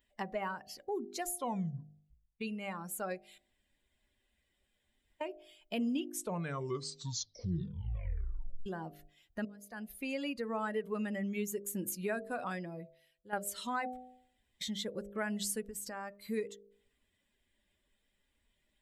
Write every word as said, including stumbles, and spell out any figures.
about, oh, just on Be Now. So, and next on our list is Cool Love, the most unfairly derided woman in music since Yoko Ono. Love's high relationship with grunge superstar Kurt